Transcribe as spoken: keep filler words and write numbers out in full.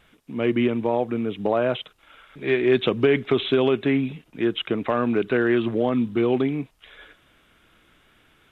may be involved in this blast. It's a big facility. It's confirmed that there is one building.